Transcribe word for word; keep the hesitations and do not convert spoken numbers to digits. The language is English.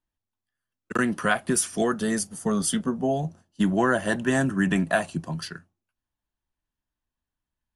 During practice four days before the Super Bowl, he wore a headband reading "Acupuncture".